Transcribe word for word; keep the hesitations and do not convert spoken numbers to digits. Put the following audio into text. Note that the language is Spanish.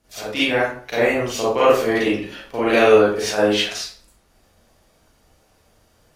Fatiga cae en un sopor febril, poblado de pesadillas.